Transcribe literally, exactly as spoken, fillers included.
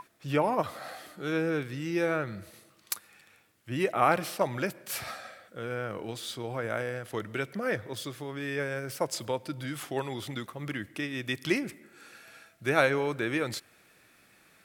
Ja, vi, vi er samlet, og så har jeg forberedt meg, og så får vi satse på at du får noe som du kan bruke i ditt liv. Det er jo det vi ønsker.